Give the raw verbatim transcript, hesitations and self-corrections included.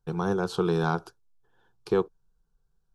tema de la soledad, que